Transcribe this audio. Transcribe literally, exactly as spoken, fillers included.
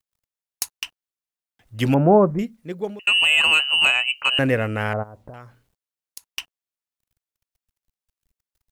Jumamothi niguo mũthenya na arata.